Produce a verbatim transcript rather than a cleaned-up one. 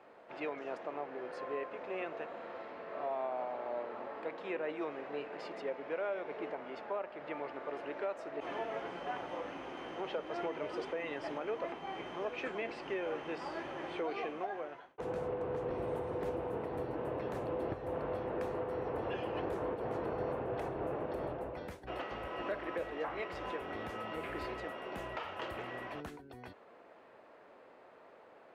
где у меня останавливаются ви ай пи-клиенты, какие районы в Мехико-Сити я выбираю, какие там есть парки, где можно поразвлекаться. Ну, сейчас посмотрим состояние самолетов. Ну, вообще в Мексике здесь все очень новое. Итак, ребята, я в Мексике, в Мехико-Сити.